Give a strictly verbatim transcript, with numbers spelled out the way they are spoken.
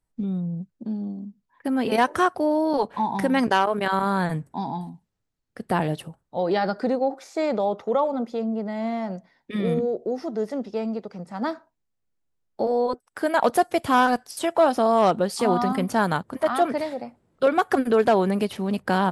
음. 음, 그러면 그리고, 예약하고 어, 어, 금액 나오면 어, 어. 그때 알려줘. 어, 야, 나 그리고 혹시 너 돌아오는 비행기는 음. 오, 오후 늦은 비행기도 괜찮아? 어, 그날 어차피 다 쉴 거여서 몇 시에 오든 아, 괜찮아. 근데 아, 좀 그래, 그래. 놀 만큼 놀다 오는 게 좋으니까.